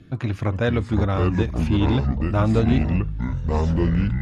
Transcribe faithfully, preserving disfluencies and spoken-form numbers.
anche il fratello più grande, Phil, dandogli